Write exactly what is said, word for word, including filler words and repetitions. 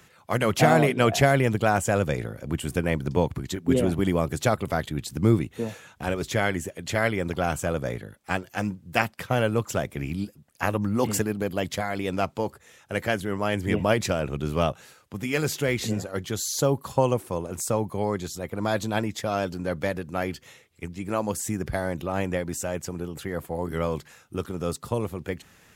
Or no, Charlie, oh, yeah. no, Charlie and the Glass Elevator, which was the name of the book, which, which yeah. was Willy Wonka's Chocolate Factory, which is the movie, yeah. and it was Charlie's Charlie and the Glass Elevator, and and that kind of looks like it. He Adam looks yeah. a little bit like Charlie in that book, and it kind of reminds me yeah. of my childhood as well. But the illustrations yeah. are just so colourful and so gorgeous. And I can imagine any child in their bed at night. You can, you can almost see the parent lying there beside some little three or four year old looking at those colourful pictures.